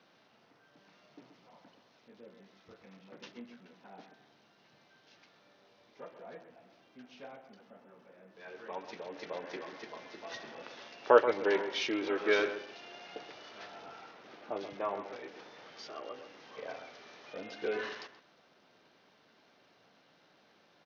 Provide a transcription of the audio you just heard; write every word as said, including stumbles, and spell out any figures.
They're freaking like an inch from the tire. Truck drive. Huge shocks in the front real bad. Yeah, they're bouncy, bouncy, bouncy, bouncy, bouncy, bouncy. Parking brake shoes are good. How's the down pipe? Solid. Yeah, runs good.